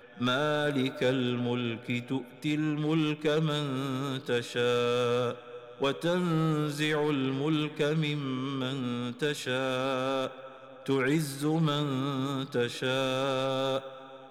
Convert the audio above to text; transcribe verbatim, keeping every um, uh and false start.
مالك الملك تؤتي الملك من تشاء وتنزع الملك ممن تشاء تعز من تشاء